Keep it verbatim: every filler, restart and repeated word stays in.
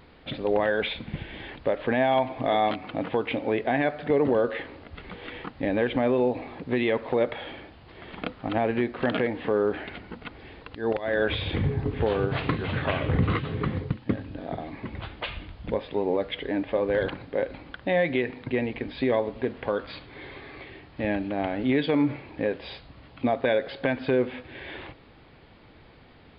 to the wires. But for now, um, unfortunately, I have to go to work. And there's my little video clip on how to do crimping for your wires for your car. And um, plus a little extra info there. But yeah, again, again, you can see all the good parts. And uh, use them. It's not that expensive.